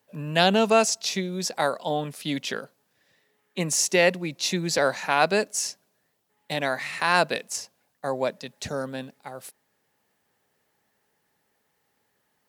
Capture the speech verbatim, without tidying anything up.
None of us choose our own future. Instead, we choose our habits, and our habits are what determine our future.